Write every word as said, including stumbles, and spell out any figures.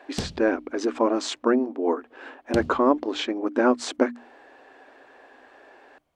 You step as if on a springboard and accomplishing without spec.